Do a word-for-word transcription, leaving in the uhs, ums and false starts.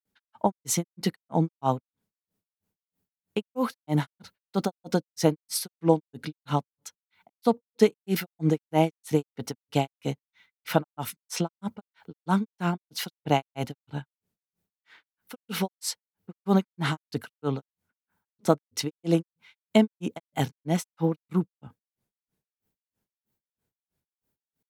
om de zin te kunnen onderhouden. Ik droogde mijn haar totdat het zijn blonde kleur had en stopte even om de glijstrepen te bekijken die vanaf mijn slapen langzaam het verspreiden waren. Vervolgens begon ik mijn haar te krullen, totdat de tweeling Emily en Ernest hoorde roepen.